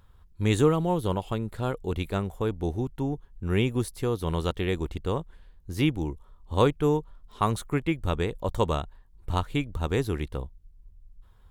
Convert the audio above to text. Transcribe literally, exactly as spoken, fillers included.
মিজোৰামৰ জনসংখ্যাৰ অধিকাংশই বহুতো নৃগোষ্ঠীয় জনজাতিৰে গঠিত, যিবোৰ হয়তো সাংস্কৃতিকভাৱে অথবা ভাষিকভাৱে জড়িত।